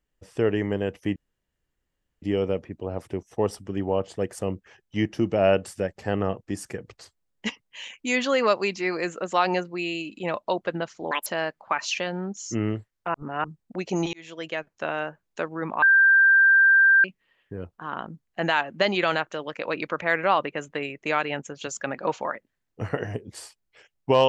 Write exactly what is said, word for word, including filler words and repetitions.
thirty minute video that people have to forcibly watch, like some YouTube ads that cannot be skipped. Usually what we do is, as long as we, you know, open the floor to questions, mm. um, uh, we can usually get the, the room off. Yeah. Um, and that then you don't have to look at what you prepared at all, because the, the audience is just going to go for it. All right. Well,